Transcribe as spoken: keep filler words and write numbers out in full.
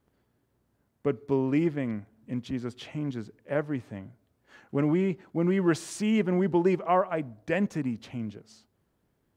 But believing in Jesus changes everything. When we, when we receive and we believe, our identity changes.